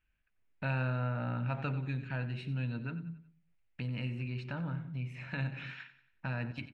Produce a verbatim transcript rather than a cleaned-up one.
Ee, hatta bugün kardeşimle oynadım. Beni ezdi geçti ama neyse. Ee,